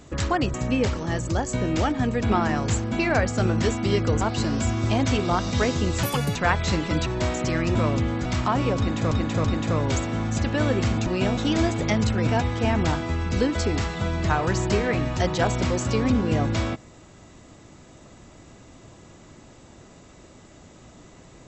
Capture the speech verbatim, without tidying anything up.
twenty vehicle has less than one hundred miles. Here are some of this vehicle's options: anti-lock braking system, traction control, steering wheel, audio control, control controls, stability control wheel, keyless entry, up camera, Bluetooth, power steering, adjustable steering wheel.